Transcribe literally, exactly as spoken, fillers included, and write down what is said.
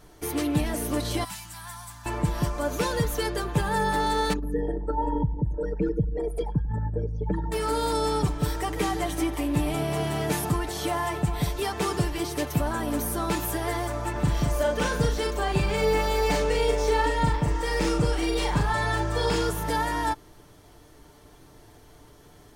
Мы не случайно под лунным светом танцевать. Мы будем вместе, обещаю. Когда дожди, ты не скучай. Я буду вечно твоим солнцем. Сотру с души твоей печаль. Ты руку и не отпускай.